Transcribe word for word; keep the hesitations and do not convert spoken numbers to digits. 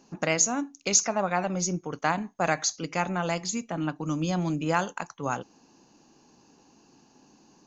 empresa és cada vegada més important per a explicar-ne l'èxit en l'economia mundial actual.